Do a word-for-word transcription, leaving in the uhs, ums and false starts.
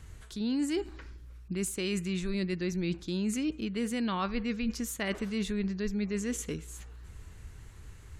quinze de seis de junho de dois mil e quinze e dezenove de vinte e sete de junho de dois mil e dezesseis.